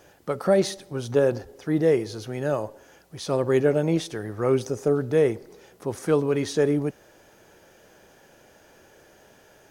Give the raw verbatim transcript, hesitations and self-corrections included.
But Christ was dead three days, as we know. We celebrate it on Easter. He rose the third day, fulfilled what he said he would.